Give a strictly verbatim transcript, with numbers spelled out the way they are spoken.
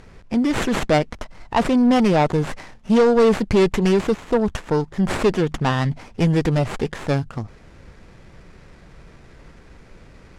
In this respect, as in many others, he always appeared to me as a thoughtful, considerate man in the domestic circle.